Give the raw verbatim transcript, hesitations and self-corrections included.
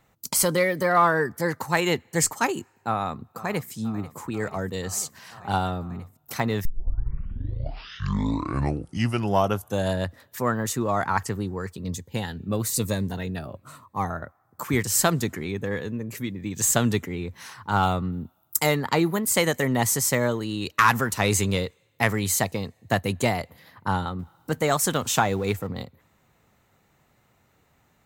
so there there are there quite a there's quite um quite a few queer artists, um kind of, and even a lot of the foreigners who are actively working in Japan. Most of them that I know are queer to some degree. They're in the community to some degree, um and I wouldn't say that they're necessarily advertising it every second that they get, um but they also don't shy away from it.